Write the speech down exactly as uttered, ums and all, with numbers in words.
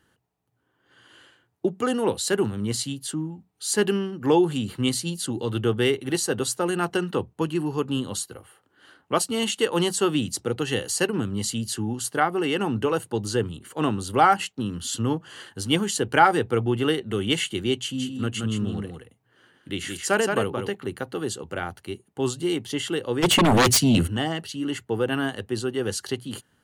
Uplynulo sedm měsíců, sedm dlouhých měsíců od doby, kdy se dostali na tento podivuhodný ostrov. Vlastně ještě o něco víc, protože sedm měsíců strávili jenom dole v podzemí, v onom zvláštním snu, z něhož se právě probudili do ještě větší noční, noční můry. můry. Když v Caretbaru utekli Katovi z oprátky, později přišli o většinu věcí v ne příliš povedené epizodě ve Skřetích